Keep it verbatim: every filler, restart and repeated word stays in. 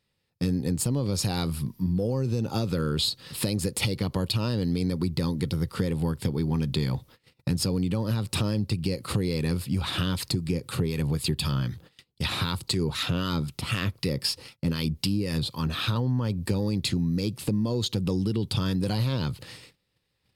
And and some of us have more than others things that take up our time and mean that we don't get to the creative work that we want to do. And so when you don't have time to get creative, you have to get creative with your time. You have to have tactics and ideas on how am I going to make the most of the little time that I have.